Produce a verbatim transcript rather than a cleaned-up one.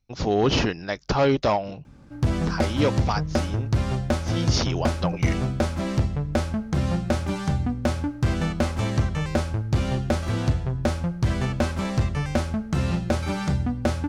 政府全力推動體育發展，支持運動員。